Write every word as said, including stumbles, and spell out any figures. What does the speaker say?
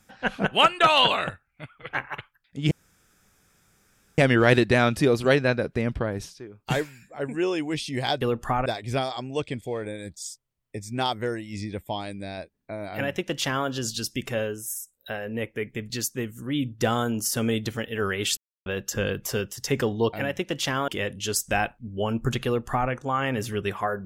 One dollar. You had me write it down too. I was writing down that damn price too. I I really wish you had the product that because I'm looking for it and it's it's not very easy to find that. Uh, and I think the challenge is just because uh, Nick, they, they've just they've redone so many different iterations of it to to to take a look. And I think the challenge at just that one particular product line is really hard.